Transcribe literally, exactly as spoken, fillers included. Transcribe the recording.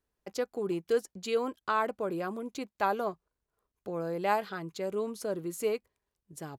चे कुडींतच जेवन आड पडया म्हूण चिंत्तालों, पळयल्यार हांचे रूम सर्विसेक